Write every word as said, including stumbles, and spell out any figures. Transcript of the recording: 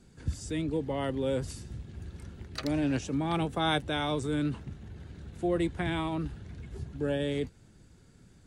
single barbless, running a Shimano five thousand, forty pound braid.